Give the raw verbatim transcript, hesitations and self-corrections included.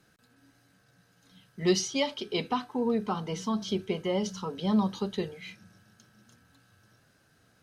Le cirque est parcouru par des sentiers pédestres bien entretenus.